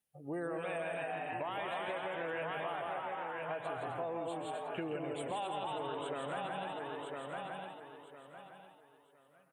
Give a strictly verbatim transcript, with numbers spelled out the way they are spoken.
We're advised that as opposed to an expository sermon.